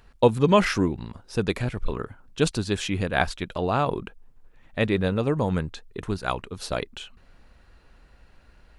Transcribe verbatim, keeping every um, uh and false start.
"Of the mushroom," said the caterpillar, just as if she had asked it aloud, and in another moment it was out of sight.